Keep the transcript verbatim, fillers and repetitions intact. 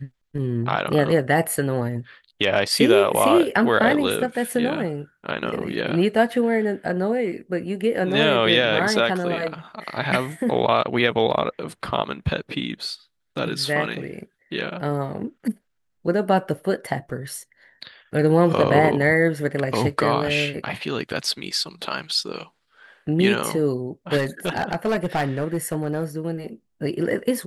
Mm. I don't Yeah, know. yeah, that's annoying. Yeah, I see that See, a lot see, I'm where I finding stuff live. that's Yeah, annoying. I know. Yeah. You thought you weren't annoyed, but you get annoyed No, with yeah, mine kind of exactly. like I have a lot, we have a lot of common pet peeves. That is funny. exactly. Yeah. Um, what about the foot tappers? Or the one with the bad Oh, nerves where they like oh shake their gosh. leg? I feel like that's me sometimes though. You Me know. too, but I, I feel like if I notice someone else doing it, like, it- it's